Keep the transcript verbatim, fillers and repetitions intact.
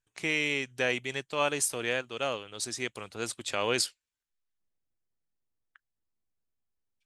que de ahí viene toda la historia del Dorado. No sé si de pronto has escuchado eso.